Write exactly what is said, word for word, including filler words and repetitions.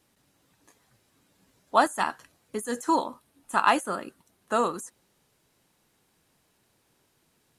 WhatsApp is a tool to isolate those